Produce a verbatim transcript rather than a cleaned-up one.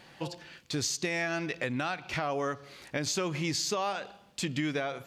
to stand and not cower. And so he sought to do that